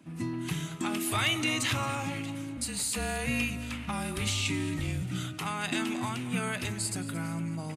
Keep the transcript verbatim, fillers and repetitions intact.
I find it hard to say I wish you knew I am on your Instagram.